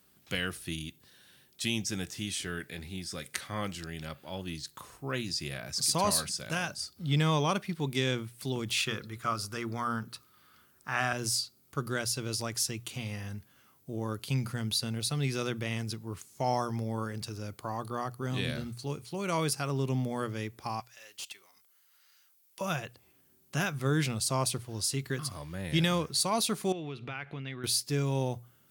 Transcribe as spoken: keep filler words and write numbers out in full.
bare feet, jeans and a t-shirt, and he's like conjuring up all these crazy ass guitar sounds. That, you know, a lot of people give Floyd shit because they weren't as progressive as like say Can or King Crimson or some of these other bands that were far more into the prog rock realm yeah. than Floyd. Floyd always had a little more of a pop edge to him. But that version of Saucerful of Secrets, oh man, you know, Saucerful was back when they were still